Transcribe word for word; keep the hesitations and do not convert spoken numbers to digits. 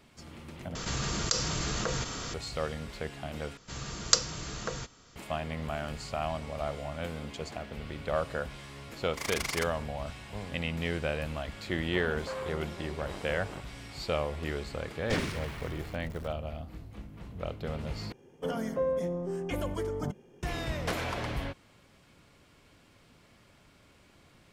kind of just starting to kind of finding my own style and what I wanted, and it just happened to be darker. So it fit Zero more, mm. and he knew that in like two years it would be right there. So he was like, "Hey, like, what do you think about uh, about doing this?"